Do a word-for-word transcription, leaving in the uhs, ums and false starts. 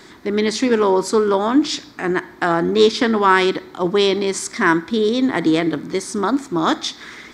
The ministry will also launch an, a nationwide awareness campaign at the end of this month, March,